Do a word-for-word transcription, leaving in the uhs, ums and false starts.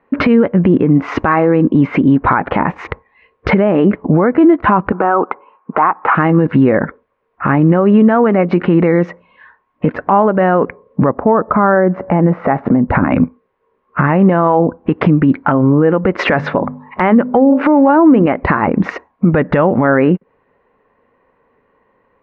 To the Inspiring E C E podcast. Today, we're going to talk about that time of year. I know you know it, educators. It's all about report cards and assessment time. I know it can be a little bit stressful and overwhelming at times, but don't worry.